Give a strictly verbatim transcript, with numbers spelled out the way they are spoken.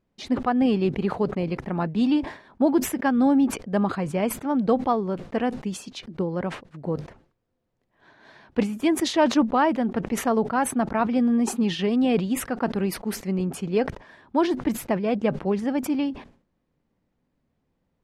панелей и переход на электромобили могут сэкономить домохозяйствам до полутора тысяч долларов в год. Президент США Джо Байден подписал указ, направленный на снижение риска, который искусственный интеллект может представлять для пользователей